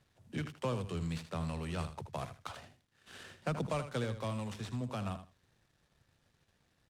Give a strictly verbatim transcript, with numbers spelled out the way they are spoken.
Yksi toivotuimmista on ollut Jaakko Parkkali. Jaakko Parkkali, joka on ollut siis mukana